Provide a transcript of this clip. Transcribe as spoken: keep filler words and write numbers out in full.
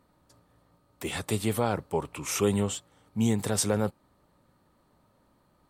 Déjate llevar por tus sueños mientras la naturaleza